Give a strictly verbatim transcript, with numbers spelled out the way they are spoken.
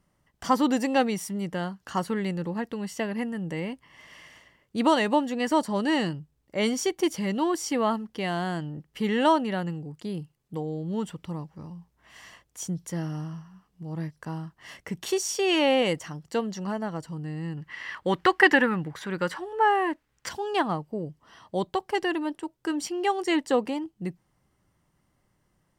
다소 늦은 감이 있습니다. 가솔린으로 활동을 시작을 했는데 이번 앨범 중에서 저는 엔시티 제노 씨와 함께한 빌런이라는 곡이 너무 좋더라고요. 진짜 뭐랄까 그 키씨의 장점 중 하나가 저는 어떻게 들으면 목소리가 정말 청량하고 어떻게 들으면 조금 신경질적인 느...